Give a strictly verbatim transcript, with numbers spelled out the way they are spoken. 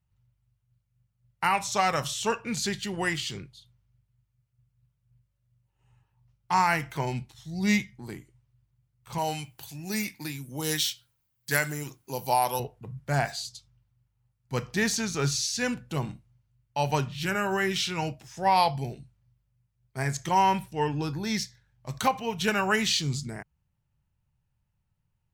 outside of certain situations, I completely, completely wish Demi Lovato the best. But this is a symptom of a generational problem. And it's gone for at least a couple of generations now.